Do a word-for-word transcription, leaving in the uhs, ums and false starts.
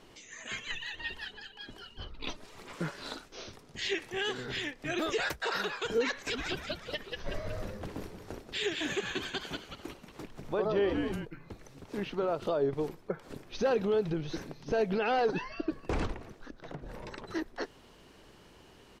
وجهي وش بلا خايف هو ايش سارق من عندهم؟ سارق نعال